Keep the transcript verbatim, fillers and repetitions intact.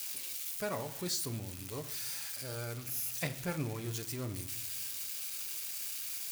Però questo mondo eh, è per noi oggettivamente